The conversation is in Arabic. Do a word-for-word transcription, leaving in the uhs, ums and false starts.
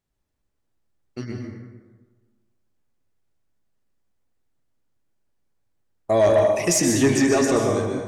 اه، تحس ان الجين زي دي اصلا